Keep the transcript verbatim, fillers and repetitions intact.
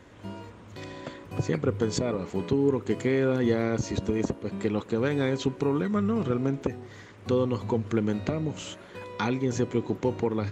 Siempre pensar a futuro, que queda, ya si usted dice pues que los que vengan es un problema, no, realmente todos nos complementamos. Alguien se preocupó por las